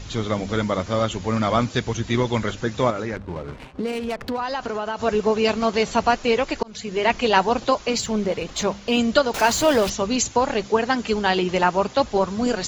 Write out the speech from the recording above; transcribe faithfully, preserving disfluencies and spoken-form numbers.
de la mujer embarazada supone un avance positivo con respecto a la ley actual. Ley actual aprobada por el gobierno de Zapatero, que considera que el aborto es un derecho. En todo caso, los obispos recuerdan que una ley del aborto, por muy restrictiva,